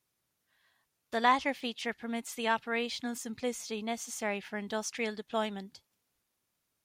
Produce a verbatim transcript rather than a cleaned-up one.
The latter feature permits the operational simplicity necessary for industrial deployment.